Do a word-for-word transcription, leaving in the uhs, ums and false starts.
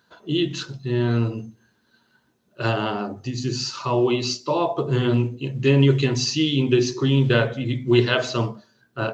it, and uh, this is how we stop. And then you can see in the screen that we have some uh,